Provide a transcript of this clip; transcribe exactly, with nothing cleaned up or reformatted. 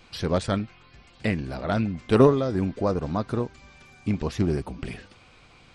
se basan en la gran trola de un cuadro macro imposible de cumplir.